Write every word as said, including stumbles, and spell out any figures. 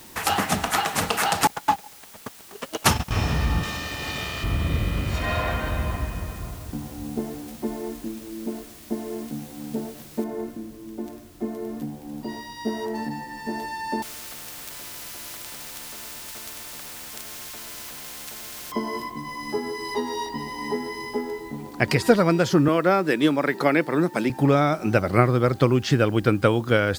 Aquesta és la banda sonora de Ennio Morricone per una pel·lícula de Bernardo Bertolucci del vuitanta-u que